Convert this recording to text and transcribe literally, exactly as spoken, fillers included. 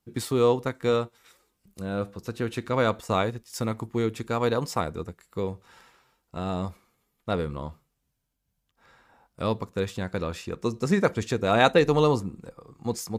vypisujou, tak v podstatě očekávají upside, ti, co nakupují, očekávají downside, jo, tak jako, uh, nevím, no. Jo, pak tady ještě nějaká další, a to, to si tak přečtěte, ale já tady tomuhle moc, moc, moc